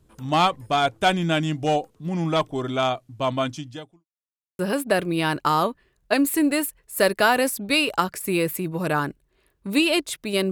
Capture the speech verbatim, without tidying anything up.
maa ba tani nani bo munun la korla bambanchi jakul زٕہس درمیان آو أمۍ سٕنٛدِس سرکارس بیٚیہِ اکھ سیٲسی بحران وی ایچ پی ین